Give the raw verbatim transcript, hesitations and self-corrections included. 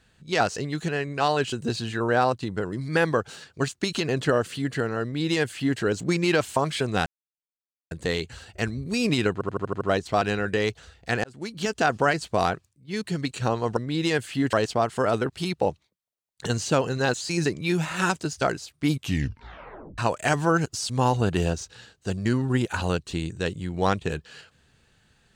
Yes, and you can acknowledge that this is your reality, but remember, we're speaking into our future, and our immediate future is we need to function that day, and we need a bright spot in our day. And as we get that bright spot, you can become a immediate future bright spot for other people. And so in that season, you have to start speaking, however small it is, the new reality that you wanted.